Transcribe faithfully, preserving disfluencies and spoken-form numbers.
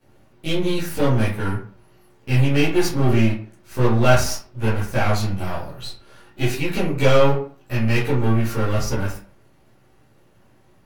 indie filmmaker, and he made this movie for less than a thousand dollars. If you can go and make a movie for less than a th-